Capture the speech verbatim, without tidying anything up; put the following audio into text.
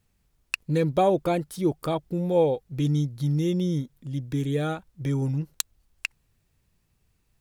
Nembau kantioka kumo Beni Gineni Liberia bewonu.